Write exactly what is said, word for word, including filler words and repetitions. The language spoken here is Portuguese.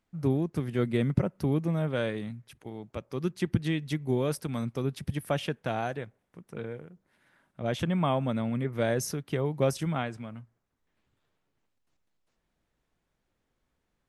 adulto, videogame pra tudo, né, velho? Tipo, pra todo tipo de, de gosto, mano, todo tipo de faixa etária. Puta, é- eu acho animal, mano. É um universo que eu gosto demais, mano.